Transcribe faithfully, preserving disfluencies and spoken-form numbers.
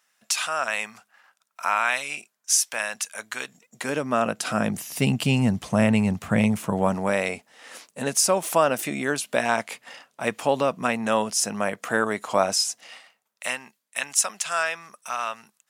time, I spent a good good amount of time thinking and planning and praying for One Way. And it's so fun. A few years back, I pulled up my notes and my prayer requests, and and sometime um,